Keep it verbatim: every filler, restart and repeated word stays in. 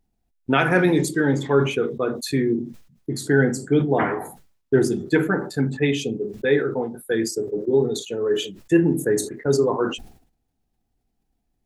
not having experienced hardship, but to experience good life, there's a different temptation that they are going to face that the wilderness generation didn't face because of the hardship.